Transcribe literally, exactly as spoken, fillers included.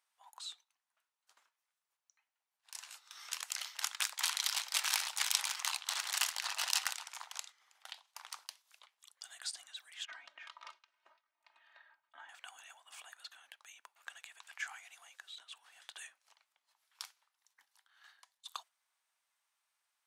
box. The next thing is really strange. I have no idea what the flavour is going to be, but we're going to give it a try anyway, because that's what we have to do. It's called